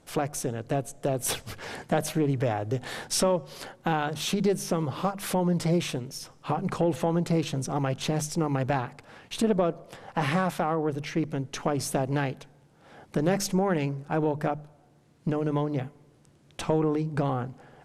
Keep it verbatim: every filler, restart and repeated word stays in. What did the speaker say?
flex in it. That's that's that's really bad. So uh, she did some hot fomentations, hot and cold fomentations on my chest and on my back. She did about a half hour worth of treatment twice that night. The next morning, I woke up, no pneumonia, totally gone.